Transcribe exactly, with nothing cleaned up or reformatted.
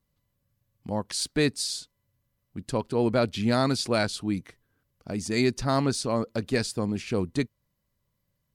Mark Spitz. We talked all about Giannis last week. Isaiah Thomas, a guest on the show. Dick